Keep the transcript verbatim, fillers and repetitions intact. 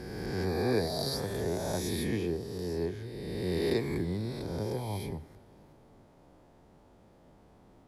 Sujet.